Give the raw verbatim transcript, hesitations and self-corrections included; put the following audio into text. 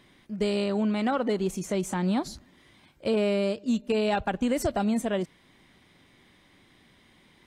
de un menor de dieciséis años, eh, y que a partir de eso también se realizó